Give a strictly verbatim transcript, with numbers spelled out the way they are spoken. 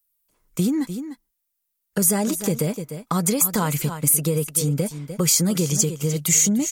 Değil mi? Değil mi? Özellikle de adres tarif etmesi gerektiğinde başına gelecekleri düşünmek